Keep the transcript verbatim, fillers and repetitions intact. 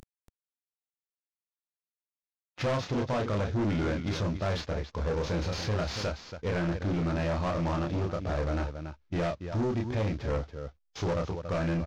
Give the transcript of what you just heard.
Charles tuli paikalle hyllyen ison päistärikkohevosensa selässä eräänä kylmänä ja harmaana iltapäivänä, ja Rudy Painter, suoratukkainen,